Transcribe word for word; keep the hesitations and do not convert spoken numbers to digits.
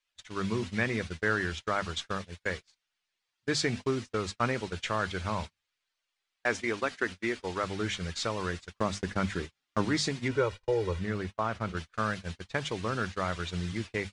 to remove many of the barriers drivers currently face. This includes those unable to charge at home. As the electric vehicle revolution accelerates across the country, a recent YouGov poll of nearly five hundred current and potential learner drivers in the U K